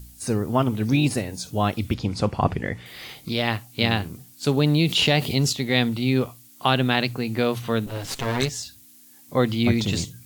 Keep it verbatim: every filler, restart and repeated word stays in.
So one of the reasons why it became so popular. Yeah, yeah. Mm. So when you check Instagram, do you automatically go for the stories? Or do you just...